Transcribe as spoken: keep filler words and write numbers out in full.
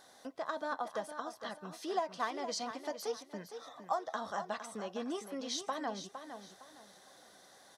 aber auf das Auspacken vieler kleiner Geschenke verzichten. Und auch Erwachsene genießen die Spannung.